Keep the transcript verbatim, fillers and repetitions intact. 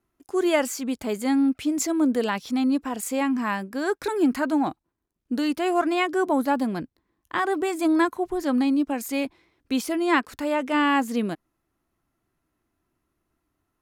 कुरियार सिबिथाइजों फिन सोमोन्दो लाखिनायनि फारसे आंहा गोख्रों हेंथा दङ। दैथायहरनाया गोबाव जादोंमोन, आरो बे जेंनाखौ फोजोबनायनि फारसे बिसोरनि आखुथाया गाज्रिमोन।